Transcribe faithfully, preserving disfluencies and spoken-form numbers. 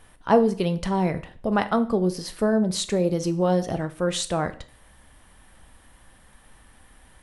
I was getting tired, but my uncle was as firm and straight as he was at our first start.